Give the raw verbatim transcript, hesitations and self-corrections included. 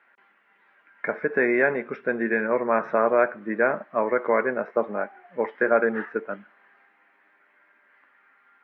Kafetegian ikusten diren horma zaharrak dira aurrekoaren aztarnak, Ortegaren hitzetan.